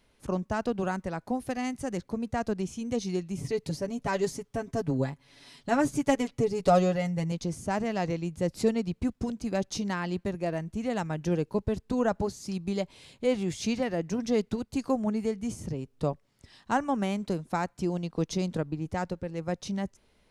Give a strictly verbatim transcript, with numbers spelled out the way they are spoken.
affrontato durante la conferenza del Comitato dei Sindaci del Distretto Sanitario settantadue. La vastità del territorio rende necessaria la realizzazione di più punti vaccinali per garantire la maggiore copertura possibile e riuscire a raggiungere tutti i comuni del distretto. Al momento, infatti, unico centro abilitato per le vaccinazioni